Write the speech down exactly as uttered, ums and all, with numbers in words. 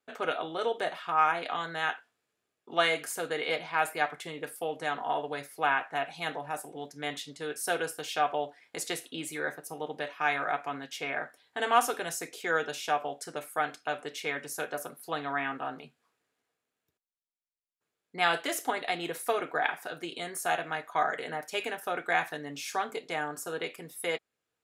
put it a little bit high on that leg so that it has the opportunity to fold down all the way flat. That handle has a little dimension to it. So does the shovel. It's just easier if it's a little bit higher up on the chair. And I'm also going to secure the shovel to the front of the chair just so it doesn't fling around on me. Now at this point I need a photograph of the inside of my card, and I've taken a photograph and then shrunk it down so that it can fit